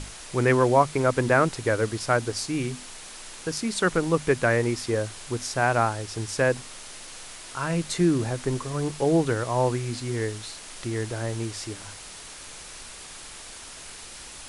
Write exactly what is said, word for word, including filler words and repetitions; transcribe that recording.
When they were walking up and down together beside the sea, the sea serpent looked at Dionysia with sad eyes and said, "I too have been growing older all these years, dear Dionysia."